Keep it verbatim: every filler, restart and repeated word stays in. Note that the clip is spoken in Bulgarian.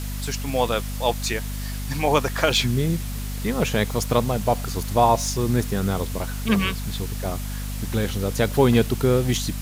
също мога да е опция. Не мога да кажа. Ми, имаше някаква страдна бабка с това, аз наистина не разбрах. Mm-hmm. В смисъл така, да гледаш назад. Сега какво и ние тук, виж си,